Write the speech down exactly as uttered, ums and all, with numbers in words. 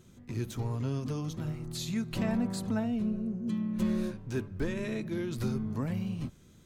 It's one of those nights you can't explain that beggars the brain.